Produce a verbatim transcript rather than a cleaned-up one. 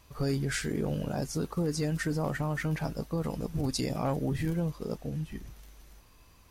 可以使用来自各间制造商生产的各种的部件，而无需任何的工具。